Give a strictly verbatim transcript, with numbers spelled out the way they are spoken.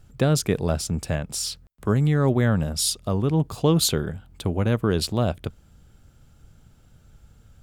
does get less intense. Bring your awareness a little closer to whatever is left.